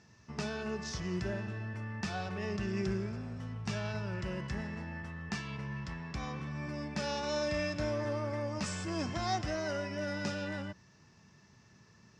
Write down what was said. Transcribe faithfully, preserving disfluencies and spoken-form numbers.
街で雨に打たれてお前の素肌が